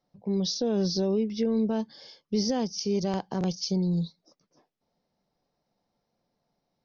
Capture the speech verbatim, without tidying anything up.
ku musozo w'ibyumba bizakira abakinnyi.